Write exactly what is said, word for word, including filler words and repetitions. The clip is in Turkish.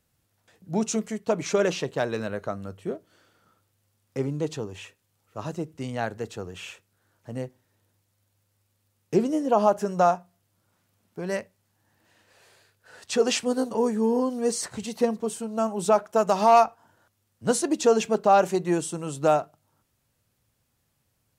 Bu çünkü tabii şöyle şekerlenerek anlatıyor. Evinde çalış. Rahat ettiğin yerde çalış. Hani evinin rahatında böyle çalışmanın o yoğun ve sıkıcı temposundan uzakta daha nasıl bir çalışma tarif ediyorsunuz da